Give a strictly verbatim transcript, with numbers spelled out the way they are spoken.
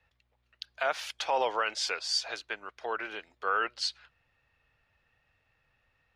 F. tularensis has been reported in birds.